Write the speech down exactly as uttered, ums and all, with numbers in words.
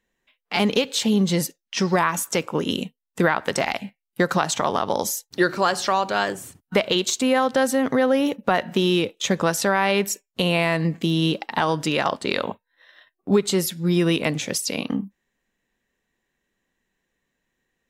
And it changes drastically throughout the day, your cholesterol levels. Your cholesterol does? The H D L doesn't really, but the triglycerides and the L D L do, which is really interesting.